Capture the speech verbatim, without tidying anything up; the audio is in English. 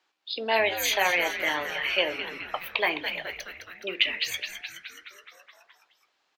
He married Sarah Delia Hillman of Plainfield, New Jersey.